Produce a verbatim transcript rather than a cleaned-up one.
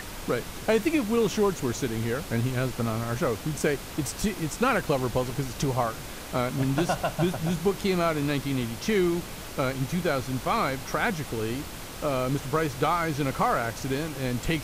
Right. I think if Will Shortz were sitting here, and he has been on our show, he'd say it's too, it's not a clever puzzle because it's too hard. Uh, I mean, this, this this book came out in nineteen eighty-two. Uh, in two thousand five, tragically, uh, Mister Price dies in a car accident and takes